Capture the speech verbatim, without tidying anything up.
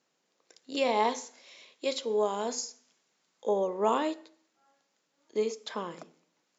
Yes, it was all right this time.